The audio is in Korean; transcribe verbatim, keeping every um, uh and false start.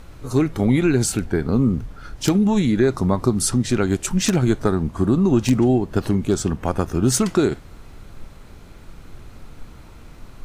그걸 동의를 했을 때는 정부 일에 그만큼 성실하게 충실하겠다는 그런 의지로 대통령께서는 받아들였을 거예요.